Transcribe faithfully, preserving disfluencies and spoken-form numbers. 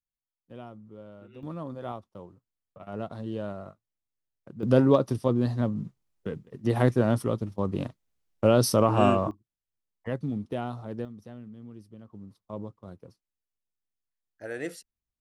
نلعب آه، مم. دومنا ونلعب طاولة. فلا هي ده, ده الوقت الفاضي اللي احنا ب... ب- دي الحاجات اللي بنعملها في الوقت الفاضي يعني. فلا الصراحة مم. حاجات ممتعة، هي دايما بتعمل ميموريز بينك وبين صحابك وهكذا. انا نفسي